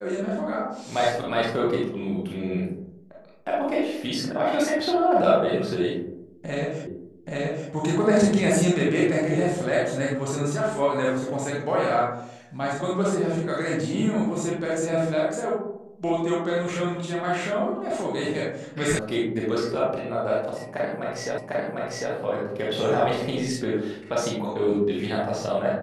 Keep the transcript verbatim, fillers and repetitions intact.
eu ia me afogar. Mas, mas foi o quê? Tu, não- tu não... É porque é difícil, né? Eu acho que eu sempre sou nadar, velho, não sei. É, é, porque quando a gente tem assim, bebê, tem aquele reflexo, né? Que você não se afoga, né? Você consegue boiar. Mas quando você já fica grandinho, você perde esse reflexo, aí eu botei o pé no chão, não tinha mais chão, e me afoguei. Comecei- Porque depois que tu aprende a nadar, tu fala assim, cara, como é que se, cara, como é que se afoga? Porque a pessoa realmente tem desespero. Tipo assim, quando eu, eu fiz natação, né?